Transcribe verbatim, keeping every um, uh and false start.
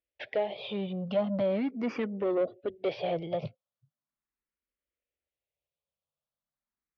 Кыыска сүүрүүгэ бэйэбит да сөп буолуохпут да сөһөллөр